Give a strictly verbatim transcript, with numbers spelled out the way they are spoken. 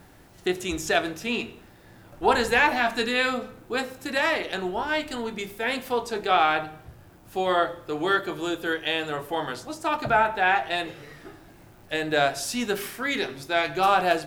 fifteen seventeen. What does that have to do with today? And why can we be thankful to God for the work of Luther and the Reformers? Let's talk about that and, and uh, see the freedoms that God has